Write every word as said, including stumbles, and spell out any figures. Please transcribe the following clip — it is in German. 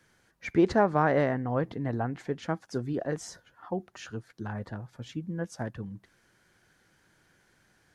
Später war er erneut in der Landwirtschaft sowie als Hauptschriftleiter verschiedener Zeitungen tätig.